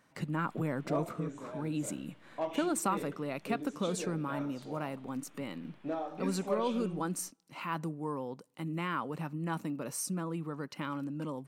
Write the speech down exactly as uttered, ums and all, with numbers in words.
could not wear drove her crazy. Philosophically, I kept the clothes to remind me of what I had once been. I was a girl who had once had the world and now would have nothing but a smelly river town in the middle of